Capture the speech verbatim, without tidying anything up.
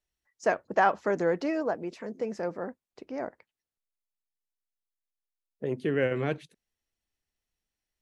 So without further ado, let me turn things over to Georg. Thank you very much.